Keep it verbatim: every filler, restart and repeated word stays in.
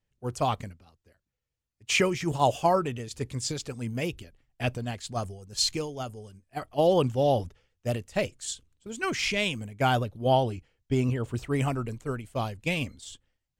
we're talking about there. It shows you how hard it is to consistently make it at the next level and the skill level and all involved that it takes. So there's no shame in a guy like Wally being here for three hundred thirty-five games.